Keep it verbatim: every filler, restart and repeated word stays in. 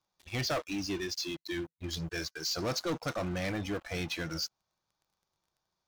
Here's how easy it is to do using BizBiz. So let's go click on Manage Your Page here. This